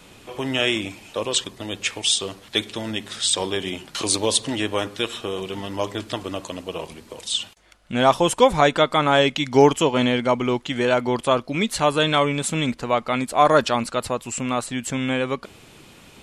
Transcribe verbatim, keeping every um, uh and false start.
Яպոնիայի տարածք գտնվում է չորս տեկտոնիկ սալերի խզվածքում եւ այնտեղ ուրեմն մագնետն բնականաբար ավելի բարձր է։ Նրա խոսքով հայկական ԱԷԿ-ի գործող էներգաբլոկի վերագործարկումից հազար իննսուն իննսունհինգ թվականից առաջ անցկացված ուսումնասիրությունները վկայում